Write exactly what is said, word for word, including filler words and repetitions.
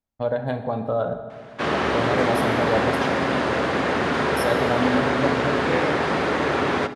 Ahora es en cuanto a una relación pareja, o sea, que no, no, no quiero